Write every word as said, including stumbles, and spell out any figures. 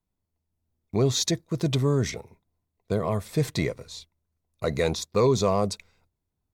We'll stick with the diversion. There are fifty of us. Against those odds,